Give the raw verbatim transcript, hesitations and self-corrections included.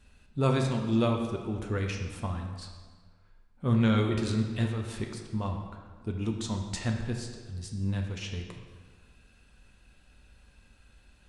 Love is not love that alteration finds. Oh no, it is an ever-fixed mark that looks on tempest and is never shaken.